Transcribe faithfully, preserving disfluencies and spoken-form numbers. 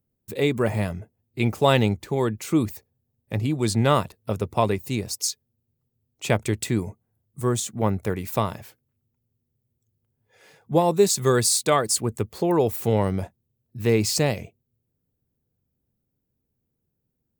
of Abraham, inclining toward truth, and he was not of the polytheists. Chapter two, verse one thirty-five. While this verse starts with the plural form, they say,